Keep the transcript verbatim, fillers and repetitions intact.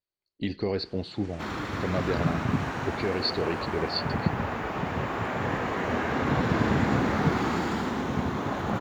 Il correspond souvent, comme à Berlin, au cœur historique de la cité.